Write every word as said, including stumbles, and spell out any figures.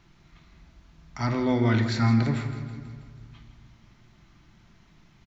Орлова Александров.